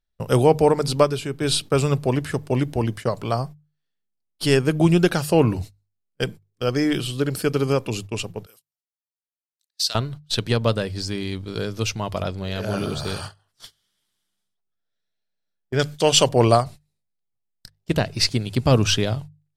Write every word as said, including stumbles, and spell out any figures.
Εγώ απορώ με τις μπάντες οι οποίες παίζουν πολύ πιο, πολύ, πολύ πιο απλά και δεν κουνιούνται καθόλου. Ε, δηλαδή στο Dream Theater δεν θα το ζητούσα ποτέ. Σαν, σε ποια μπάντα έχεις δει, δώσου μου ένα παράδειγμα για να μου Είναι τόσο πολλά. Κοίτα, η σκηνική παρουσία